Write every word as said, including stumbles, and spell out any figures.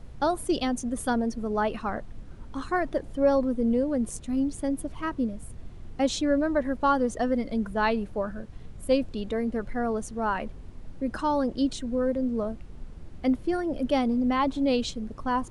Elsie answered the summons with a light heart, a heart that thrilled with a new and strange sense of happiness, as she remembered her father's evident anxiety for her safety during their perilous ride, recalling each word and look, and feeling again in imagination the clasp